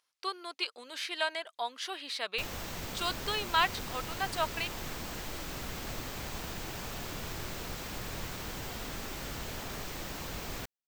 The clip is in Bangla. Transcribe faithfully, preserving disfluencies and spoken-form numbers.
পদোন্নতি অনুশীলনের অংশ হিসাবে চোদ্দই মার্চ ঘটনাচক্রে